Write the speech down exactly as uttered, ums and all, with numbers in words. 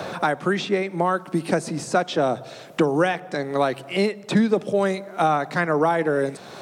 I appreciate Mark because he's such a direct and like in, to the point uh, kind of writer. And